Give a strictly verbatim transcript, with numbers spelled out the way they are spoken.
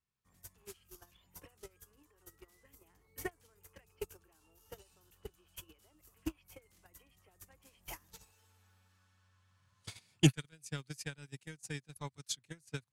Jeśli masz sprawę nie do rozwiązania, zadzwoń w trakcie programu. Telefon czterdzieści jeden dwieście dwadzieścia dwadzieścia. Interwencja, audycja Radia Kielce i T V P trzy Kielce.